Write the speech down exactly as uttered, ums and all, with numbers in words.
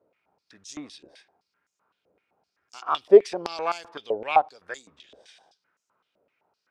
to Jesus. I'm fixing my life to the rock of ages.